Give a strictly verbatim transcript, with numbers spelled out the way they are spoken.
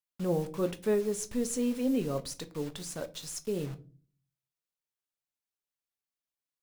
nor could Fergus perceive any obstacle to such a scheme.